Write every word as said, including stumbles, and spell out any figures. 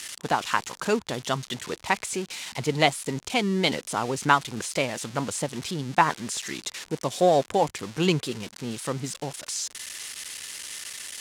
Without hat or coat, I jumped into a taxi, and in less than ten minutes I was mounting the stairs of number seventeen Banton Street, with the hall porter blinking at me from his office.